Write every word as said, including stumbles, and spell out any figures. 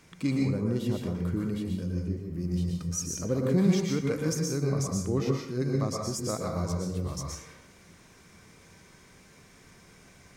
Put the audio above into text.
ging oder nicht, hat den König in der Regel wenig interessiert. Aber der König spürt, da ist irgendwas am Busch, irgendwas ist da, er weiß aber nicht was.